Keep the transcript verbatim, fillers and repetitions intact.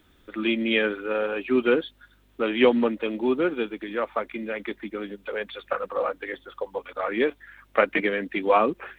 les línies d'ajudes les havíem mantingudes des que jo fa quinze anys que estic a l'Ajuntament s'estan aprovant aquestes convocatòries, pràcticament igual,